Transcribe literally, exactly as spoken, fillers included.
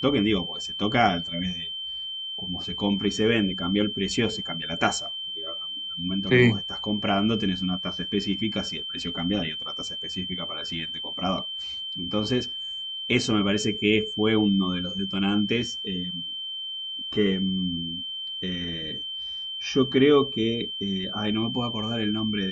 token, digo, porque se toca a través de cómo se compra y se vende, cambia el precio, se cambia la tasa. Porque al momento sí. que vos estás comprando tenés una tasa específica, si el precio cambia hay otra tasa específica para el siguiente comprador. Entonces, eso me parece que fue uno de los detonantes eh, que eh, yo creo que, eh, ay, no me puedo acordar el nombre de